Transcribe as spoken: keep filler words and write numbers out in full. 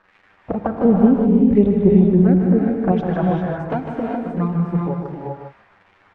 Протокол действий при разгерметизации каждой работной станции знал на зубок.